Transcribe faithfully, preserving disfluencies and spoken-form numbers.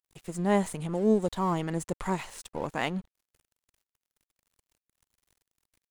if he's nursing him all the time and is depressed, poor thing.